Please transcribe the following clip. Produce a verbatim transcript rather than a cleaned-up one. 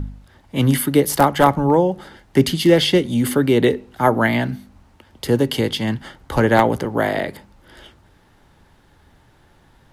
and you forget stop, drop, and roll, they teach you that shit, you forget it. I ran to the kitchen, put it out with a rag.